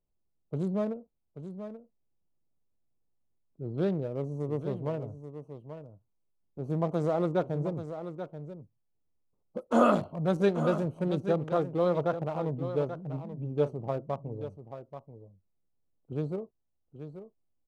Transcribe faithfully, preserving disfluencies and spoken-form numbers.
Was ich meine? Was ich meine? Deswegen, ja, das ist das, was ich meine. Das ist das, was ich meine. Deswegen macht das ja alles gar keinen Sinn. Das ist alles gar keinen Sinn. Und deswegen, und deswegen finde ich, ich habe gar keine Ahnung, wie die das, wie, wie die das mit halt machen sollen. Verstehst du? Verstehst du?